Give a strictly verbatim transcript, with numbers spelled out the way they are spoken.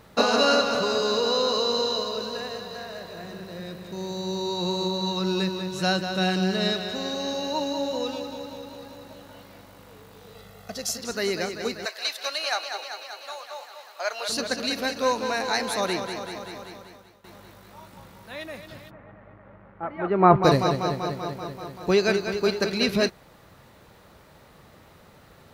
सकन फूल। अच्छा सच बताइएगा, कोई तकलीफ तो नहीं है आपको? अगर मुझसे तकलीफ है तो मैं आई एम सॉरी, आप मुझे माफ करें। कोई अगर कोई तकलीफ है